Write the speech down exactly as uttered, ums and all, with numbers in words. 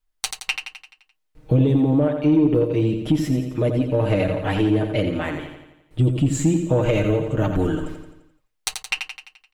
Olemo ma iyudo ei Kisii ma ji ohero ahinya en mane? Jo Kisii ohero rabolo.